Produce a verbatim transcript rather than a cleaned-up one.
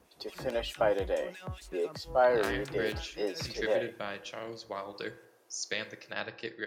To finish by today. The expiry date is today. Contributed by Charles Wilder. Spanned the Connecticut River.